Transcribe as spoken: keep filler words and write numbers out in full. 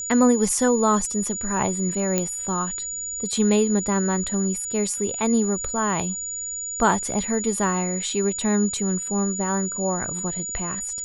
Emily was so lost in surprise and various thought that she made Madame Montoni scarcely any reply, but at her desire she returned to inform Valancourt of what had passed.